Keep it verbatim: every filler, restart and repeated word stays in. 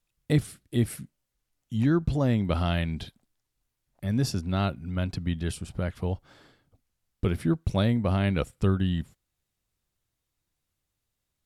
if if you're playing behind, and this is not meant to be disrespectful, but if you're playing behind a thirty